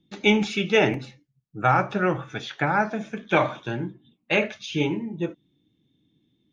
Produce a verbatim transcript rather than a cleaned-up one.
It ynsidint waard troch ferskate fertochten ek tsjin de polysje.